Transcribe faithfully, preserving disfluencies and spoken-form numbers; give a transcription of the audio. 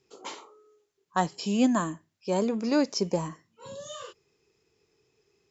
афина я люблю тебя